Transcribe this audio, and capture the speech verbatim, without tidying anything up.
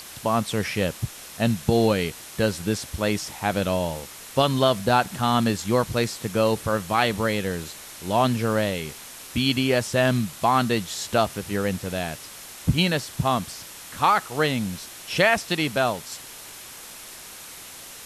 sponsorship. And boy, does this place have it all. Fun Love dot com is your place to go for vibrators, lingerie, B D S M bondage stuff if you're into that, penis pumps, cock rings, chastity belts,